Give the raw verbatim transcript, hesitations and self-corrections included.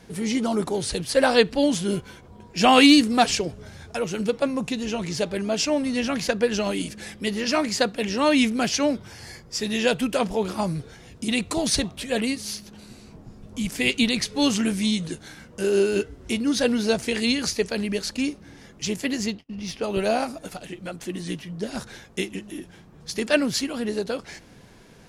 Réfugié dans le concept, c'est la réponse de Jean-Yves Machon. Alors je ne veux pas me moquer des gens qui s'appellent Machon, ni des gens qui s'appellent Jean-Yves. Mais des gens qui s'appellent Jean-Yves Machon, c'est déjà tout un programme. Il est conceptualiste, il, fait, il expose le vide. Euh, et nous, ça nous a fait rire, Stéphane Liberski. J'ai fait des études d'histoire de l'art, enfin j'ai même fait des études d'art, et, et Stéphane aussi, le réalisateur.